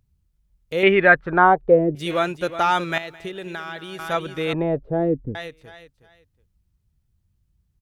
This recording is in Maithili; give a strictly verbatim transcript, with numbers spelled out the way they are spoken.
एहि रचनाकेँ जीवंतता मैथिल नारी सब देने छथि।